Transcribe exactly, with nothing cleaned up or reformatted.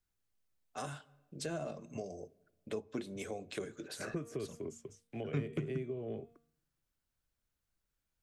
あ、じゃあもう、どっぷり日本教育ですね。そうそうその、そうそう。もうえ英語